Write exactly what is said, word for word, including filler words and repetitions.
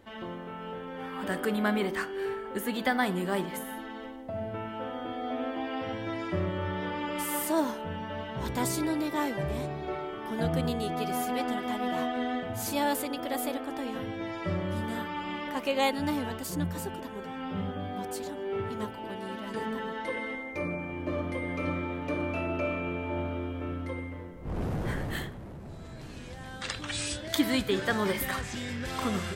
オタクにまみれた薄汚い願いです。そう、私の願いはね、この国に生きるすべての民が幸せに暮らせることよ。みんなかけがえのない私の家族だもの。もちろん今ここにいるあなたも。気づいていたのですか、この